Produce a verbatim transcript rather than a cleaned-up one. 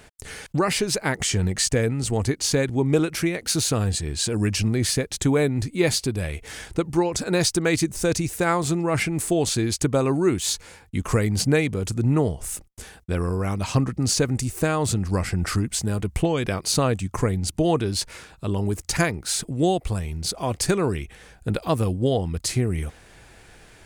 Russia's action extends what it said were military exercises originally set to end yesterday that brought an estimated thirty thousand Russian forces to Belarus, Ukraine's neighbour to the north. There are around one hundred seventy thousand Russian troops now deployed outside Ukraine's borders, along with tanks, warplanes, artillery, and other war material.